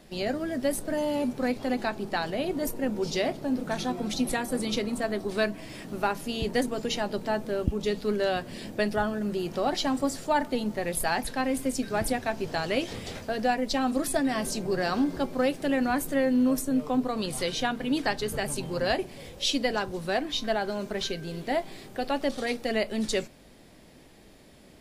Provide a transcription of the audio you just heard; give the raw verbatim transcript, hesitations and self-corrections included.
Premierul despre proiectele capitalei, despre buget, pentru că, așa cum știți, astăzi în ședința de guvern va fi dezbătut și adoptat bugetul pentru anul viitor și am fost foarte interesați care este situația capitalei, deoarece am vrut să ne asigurăm că proiectele noastre nu sunt compromise și am primit aceste asigurări și de la guvern și de la domnul președinte că toate proiectele încep